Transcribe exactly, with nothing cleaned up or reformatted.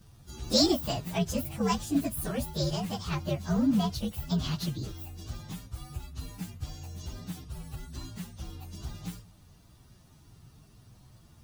Datasets are just collections of source data that have their own metrics and attributes.